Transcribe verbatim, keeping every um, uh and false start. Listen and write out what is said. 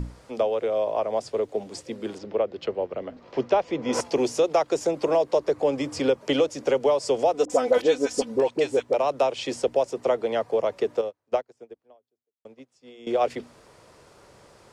Dar ori a rămas fără combustibil, zburat de ceva vreme. Putea fi distrusă dacă se întrunau toate condițiile. Piloții trebuiau să o vadă, să angajeze, să blocheze pe radar și să poată să tragă în ea cu o rachetă. Dacă se îndeplineau aceste condiții, ar fi